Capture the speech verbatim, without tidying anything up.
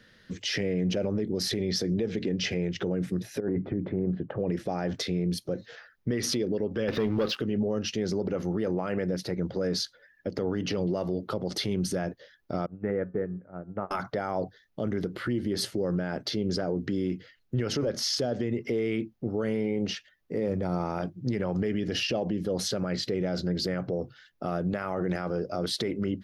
change. I don't think we'll see any significant change going from thirty-two teams to twenty-five teams, but may see a little bit. I think what's going to be more interesting is a little bit of a realignment that's taken place at the regional level. A couple of teams that uh, may have been uh, knocked out under the previous format, teams that would be, you know, sort of that seven, eight range. And, uh, you know, maybe the Shelbyville semi-state, as an example, uh, now are going to have a, a state meet